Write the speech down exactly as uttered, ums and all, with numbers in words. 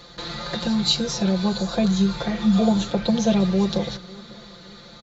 когда учился работал ходил как бомж потом заработал